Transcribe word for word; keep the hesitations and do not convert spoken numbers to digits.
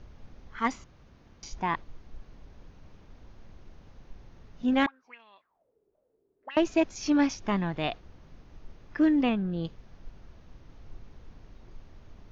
発した。避難所を開設しましたので、訓練に